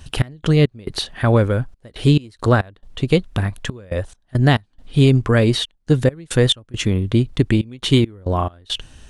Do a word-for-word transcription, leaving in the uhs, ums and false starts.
He candidly admits, however, that he is glad to get back to Earth and that he embraced the very first opportunity to be materialized.